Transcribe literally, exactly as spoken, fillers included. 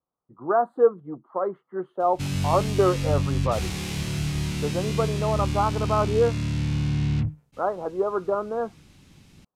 Aggressive, you priced yourself under everybody. Does anybody know what I'm talking about here? Right? Have you ever done this?